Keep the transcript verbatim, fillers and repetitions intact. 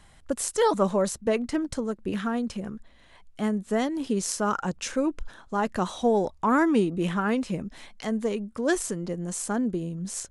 But still the horse begged him to look behind him. And then he saw a troop like a whole army behind him, and they glistened in the sunbeams.